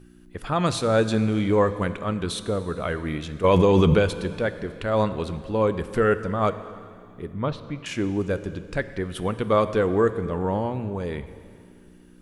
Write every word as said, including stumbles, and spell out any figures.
If homicides in New York went undiscovered, I reasoned, although the best detective talent was employed to ferret them out, it must be true that the detectives went about their work in the wrong way.